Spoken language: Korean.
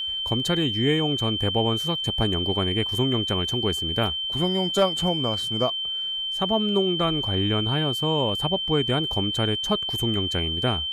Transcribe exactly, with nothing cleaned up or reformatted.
검찰이 유해용 전 대법원 수석재판연구관에게 구속영장을 청구했습니다. 구속영장 처음 나왔습니다. 사법농단 관련하여서 사법부에 대한 검찰의 첫 구속영장입니다.